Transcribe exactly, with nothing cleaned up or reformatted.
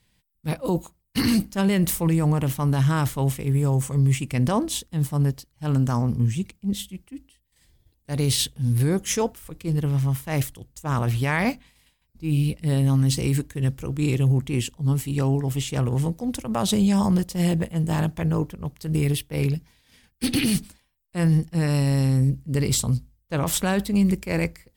Maar ook talentvolle jongeren van de HAVO-V W O voor muziek en dans en van het Hellendaal Muziekinstituut. Daar is een workshop voor kinderen van vijf tot twaalf jaar. Die eh, dan eens even kunnen proberen hoe het is om een viool of een cello of een contrabas in je handen te hebben. En daar een paar noten op te leren spelen. En uh, er is dan ter afsluiting in de kerk